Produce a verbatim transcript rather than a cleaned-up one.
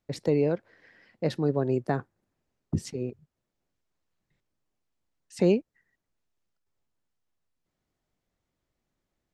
exterior es muy bonita. Sí, sí,